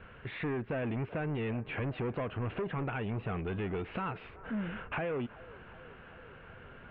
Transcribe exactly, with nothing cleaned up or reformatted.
是在零三年全球造成了非常大影响的这个 SARS， 嗯，还有